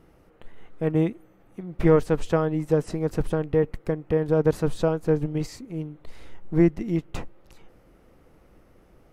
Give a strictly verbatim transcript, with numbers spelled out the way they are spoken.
Any impure substance is a single substance that contains other substances mixed in with it.